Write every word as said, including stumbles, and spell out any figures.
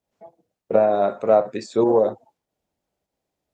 para para a pessoa.